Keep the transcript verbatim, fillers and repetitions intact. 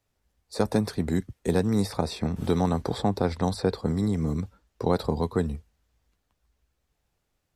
Certaines tribus et l'administration demandent un pourcentage d'ancêtres minimum pour être reconnus.